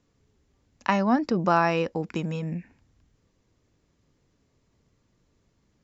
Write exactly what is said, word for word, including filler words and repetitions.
I want to Buy Obimin